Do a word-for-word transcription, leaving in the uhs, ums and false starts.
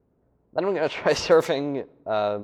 Then I'm going to try surfing uh,